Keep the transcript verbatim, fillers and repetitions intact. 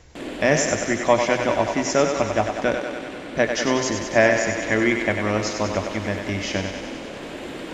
As a precaution, the officer conducted patrols in pairs and carried cameras for documentation.